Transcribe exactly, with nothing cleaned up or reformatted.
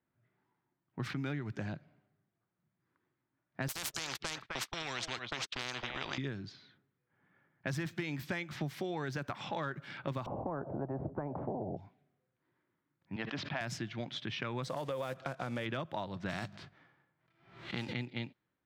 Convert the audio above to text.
We're familiar with that. As if being thankful for is what Christianity really is. As if being thankful for is at the heart of a heart that is thankful. And yet this passage wants to show us, although I, I made up all of that, and, and, and